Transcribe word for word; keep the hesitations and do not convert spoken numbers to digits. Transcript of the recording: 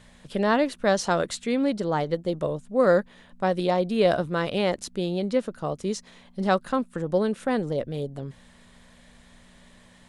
I cannot express how extremely delighted they both were by the idea of my aunt's being in difficulties, and how comfortable and friendly it made them.